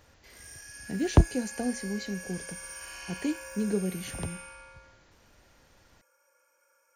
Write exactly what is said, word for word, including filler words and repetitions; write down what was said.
На вешалке осталось восемь курток, а ты не говоришь мне.